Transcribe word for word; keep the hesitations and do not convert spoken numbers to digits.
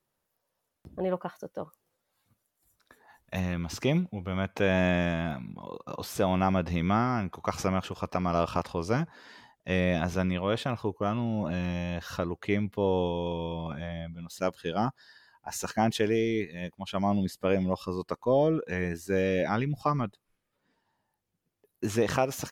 אני לוקחת אותו. מסכים, הוא באמת עושה עונה מדהימה, אני כל כך שמח שהוא חתם על הארכת חוזה, אז אני רואה שאנחנו כולנו חלוקים פה בנושא הבחירה. השחקן שלי, כמו שאמרנו, מספרים לא חזות הכל, זה עלי מוחמד. זה אחד השחקנים,